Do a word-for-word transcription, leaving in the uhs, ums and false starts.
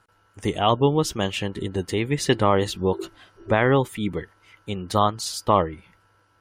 The album was mentioned in the David Sedaris book "Barrel Fever" in Don's story.